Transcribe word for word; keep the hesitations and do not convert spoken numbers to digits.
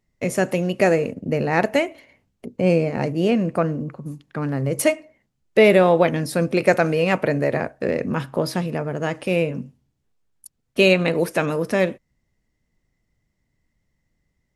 esa técnica de, del arte eh, allí en- con, con- con la leche. Pero bueno, eso implica también aprender a- eh, más cosas y la verdad que, que me gusta, me gusta